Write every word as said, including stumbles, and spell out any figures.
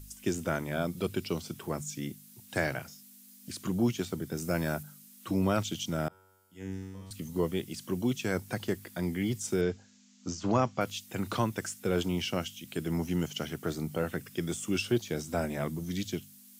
Wszystkie zdania dotyczą sytuacji teraz. I spróbujcie sobie te zdania tłumaczyć na język polski w głowie i spróbujcie, tak jak Anglicy, złapać ten kontekst teraźniejszości, kiedy mówimy w czasie present perfect, kiedy słyszycie zdania albo widzicie